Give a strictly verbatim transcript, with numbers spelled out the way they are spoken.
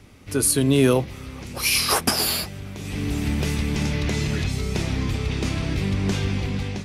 To Sunil.